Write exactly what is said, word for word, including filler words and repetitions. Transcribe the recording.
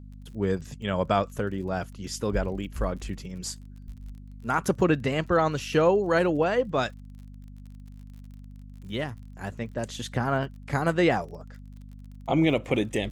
with, you know, about thirty left. You still got to leapfrog two teams. Not to put a damper on the show right away, but yeah, I think that's just kind of kind of the outlook. I'm going to put a damper